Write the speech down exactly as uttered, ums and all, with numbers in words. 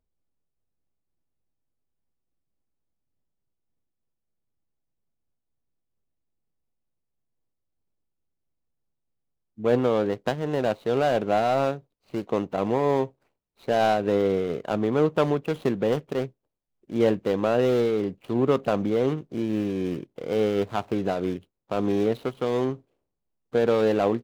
Bueno, de esta generación, la verdad, si contamos, o sea, de, a mí me gusta mucho Silvestre y el tema del Churo también y eh, Jafid David. Para mí esos son, pero de la última